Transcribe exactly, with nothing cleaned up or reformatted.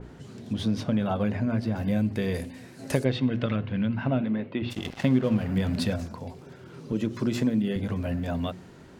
무슨 선인 악을 행하지 아니한 때에 택하심을 따라 되는 하나님의 뜻이 행위로 말미암지 않고 오직 부르시는 이에게로 말미암아